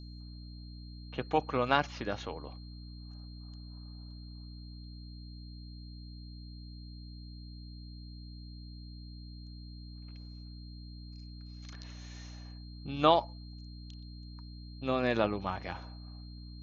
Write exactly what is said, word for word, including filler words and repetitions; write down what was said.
che può clonarsi da solo. No, non è la lumaca.